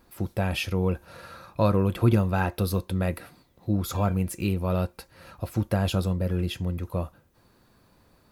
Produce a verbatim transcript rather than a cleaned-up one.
futásról, arról, hogy hogyan változott meg húsz-harminc év alatt a futás, azon belül is mondjuk a